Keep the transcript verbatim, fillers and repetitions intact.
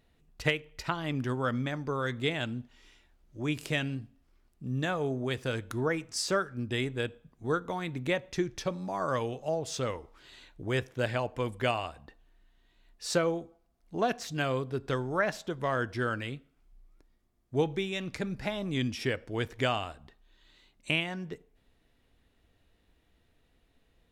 take time to remember again, we can know with a great certainty that we're going to get to tomorrow also with the help of God. So let's know that the rest of our journey will be in companionship with God. And